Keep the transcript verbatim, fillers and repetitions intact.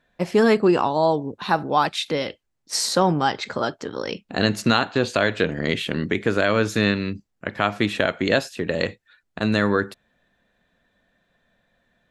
I feel like we all have watched it so much collectively. And it's not just our generation, because I was in a coffee shop yesterday and there were